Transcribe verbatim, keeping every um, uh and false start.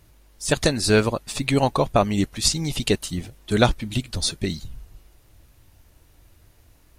Certaines œuvres figurent encore parmi les plus significatives de l'art public dans ce pays.